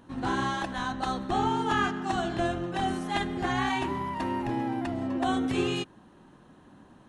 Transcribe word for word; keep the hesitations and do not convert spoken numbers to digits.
Havana, Balboa, Columbus en Plein. Want die